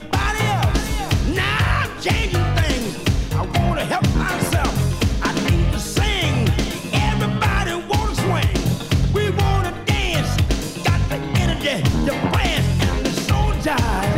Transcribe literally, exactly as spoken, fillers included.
Now I'm changing things. I want to help myself. I need to sing. Everybody want to swing. We want to dance. Got the energy to blast and the soul jive.